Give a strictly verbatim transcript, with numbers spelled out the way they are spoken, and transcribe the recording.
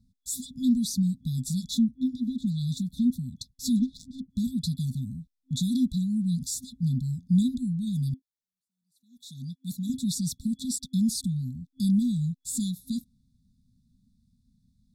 Sleep Number smart beds let you individualize your comfort, so you sleep better together. J D Power ranks Sleep Number number one in satisfaction with mattresses purchased in-store. And now, save fifty